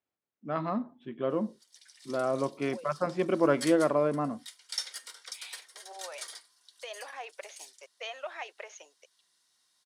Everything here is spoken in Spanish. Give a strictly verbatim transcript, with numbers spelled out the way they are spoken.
Ajá, sí, claro. La los que Bueno, pasan siempre por aquí agarrado de mano. bueno, tenlos ahí presentes, tenlos ahí presentes.